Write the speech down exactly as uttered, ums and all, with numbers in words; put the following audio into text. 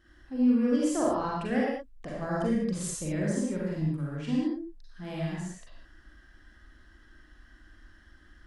Are you really so obdurate that Arthur despairs of your conversion? I asked.